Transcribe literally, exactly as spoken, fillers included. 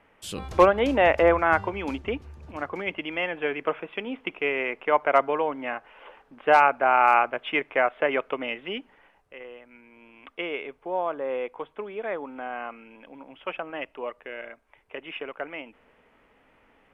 Bologna In è una community, una community di manager di professionisti che, che opera a Bologna già da, da circa sei otto mesi ehm, e vuole costruire un, un, un social network che agisce localmente